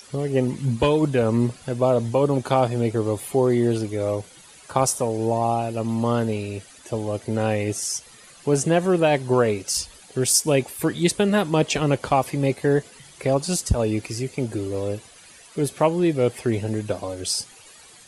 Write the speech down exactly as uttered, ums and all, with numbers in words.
Fucking Bodum. I bought a Bodum coffee maker about four years ago. Cost a lot of money to look nice. Was never that great. There's like, for you spend that much on a coffee maker. Okay, I'll just tell you because you can Google it. It was probably about three hundred dollars.